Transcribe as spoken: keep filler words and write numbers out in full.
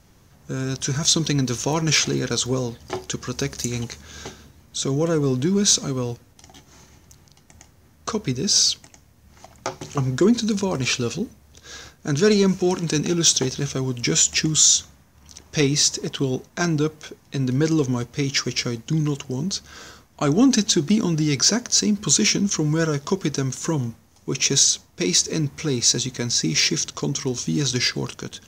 uh, to have something in the varnish layer as well to protect the ink. So what I will do is I will copy this. I'm going to the varnish level, and very important in Illustrator, if I would just choose paste, it will end up in the middle of my page, which I do not want. I want it to be on the exact same position from where I copied them from, which is paste in place. As you can see, Shift Control V is the shortcut.